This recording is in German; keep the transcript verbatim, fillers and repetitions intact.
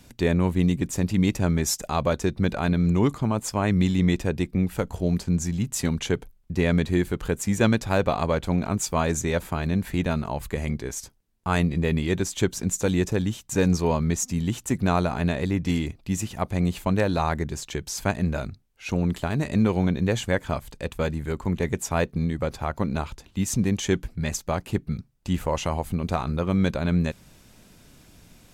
der nur wenige Zentimeter misst, arbeitet mit einem null Komma zwei Millimeter dicken verchromten Siliziumchip, der mithilfe präziser Metallbearbeitung an zwei sehr feinen Federn aufgehängt ist. Ein in der Nähe des Chips installierter Lichtsensor misst die Lichtsignale einer L E D, die sich abhängig von der Lage des Chips verändern. Schon kleine Änderungen in der Schwerkraft, etwa die Wirkung der Gezeiten über Tag und Nacht, ließen den Chip messbar kippen. Die Forscher hoffen unter anderem mit einem Netz